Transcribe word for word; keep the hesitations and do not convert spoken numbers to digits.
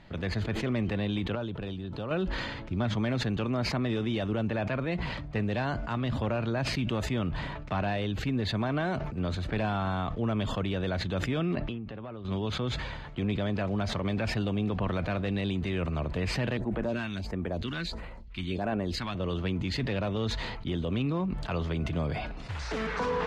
especialmente en el litoral y prelitoral, y más o menos en torno a esa mediodía. Durante la tarde tenderá a mejorar la situación. Para el fin de semana nos espera una mejoría de la situación, intervalos nubosos y únicamente algunas tormentas el domingo por la tarde en el interior norte. Se recuperarán las temperaturas, que llegarán el sábado a los veintisiete grados y el domingo a los veintinueve.